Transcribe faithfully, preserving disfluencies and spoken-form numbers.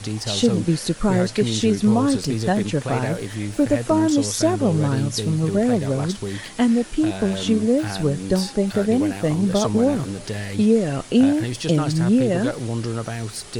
Shouldn't be surprised if she's mighty petrified, for the farm is several miles from the railroad, and the people she lives with don't think of anything but work. Yeah, in and yeah.